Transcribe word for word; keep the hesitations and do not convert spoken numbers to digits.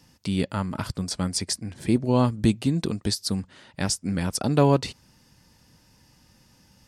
die am achtundzwanzigsten Februar beginnt und bis zum ersten März andauert.